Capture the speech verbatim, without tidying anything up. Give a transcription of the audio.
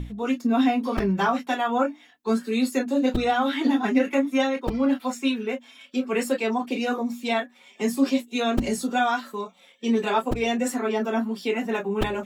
Boric nos ha encomendado esta labor, construir centros de cuidados en la mayor cantidad de comunas posible, y es por eso que hemos querido confiar en su gestión, en su trabajo y en el trabajo que vienen desarrollando las mujeres de la comuna de Los